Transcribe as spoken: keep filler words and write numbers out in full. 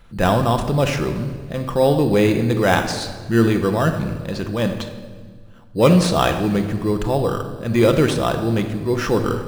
down off the mushroom, and crawled away in the grass, merely remarking as it went, "One side will make you grow taller, and the other side will make you grow shorter."